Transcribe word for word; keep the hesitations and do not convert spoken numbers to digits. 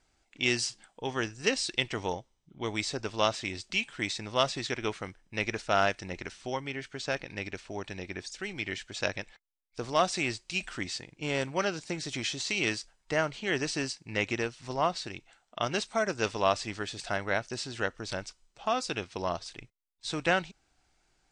is over this interval where we said the velocity is decreasing, the velocity is going to go from negative five to negative four meters per second, negative four to negative three meters per second. The velocity is decreasing. And one of the things that you should see is down here, this is negative velocity. On this part of the velocity versus time graph, this is represents positive velocity. So down here,